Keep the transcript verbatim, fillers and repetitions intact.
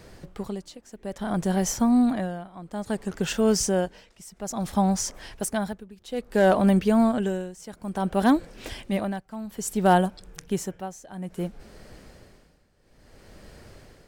Pour les Tchèques, ça peut être intéressant euh, d'entendre quelque chose euh, qui se passe en France. Parce qu'en République tchèque, euh, on aime bien le cirque contemporain, mais on n'a qu'un festival qui se passe en été.